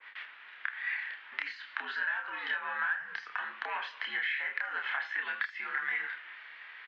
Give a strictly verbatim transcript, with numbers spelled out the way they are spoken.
Disposarà d'un llavamans amb post i aixeta de fàcil accionament.